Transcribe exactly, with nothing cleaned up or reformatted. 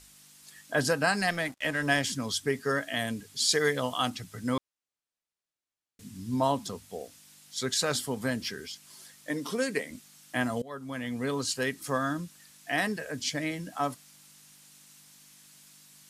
As a dynamic international speaker and serial entrepreneur, multiple successful ventures, including an award-winning real estate firm and a chain of